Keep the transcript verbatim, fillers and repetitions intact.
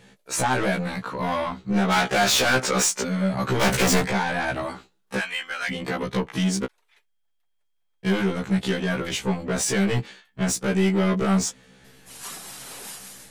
Sarvernek a leváltását, azt a következő kárára tenném be leginkább a top tízbe. Örülök neki, hogy erről is fogunk beszélni, ez pedig a Brans